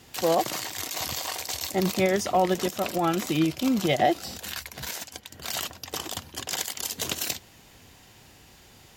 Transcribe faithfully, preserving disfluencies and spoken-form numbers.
book. And here's all the different ones that you can get.